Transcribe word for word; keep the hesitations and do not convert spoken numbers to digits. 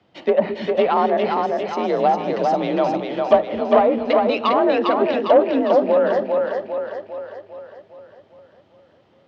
The, the, the honor, the honor, see, see, you're laughing because some of you know me, but, right, the, the honor that we can open His Word.